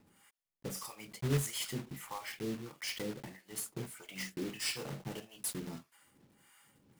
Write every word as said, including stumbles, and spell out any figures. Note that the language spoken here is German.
Das Komitee sichtet die Vorschläge und stellt eine Liste für die schwedische Akademie zusammen.